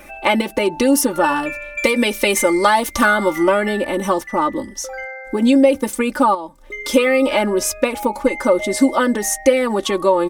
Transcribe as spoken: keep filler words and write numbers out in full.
And if they do survive, they may face a lifetime of learning and health problems. When you make the free call, caring and respectful Quit coaches who understand what you're going